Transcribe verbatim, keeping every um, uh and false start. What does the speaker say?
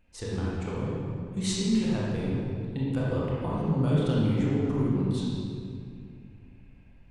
said Mountjoy, who seemed to have been enveloped by the most unusual prudence.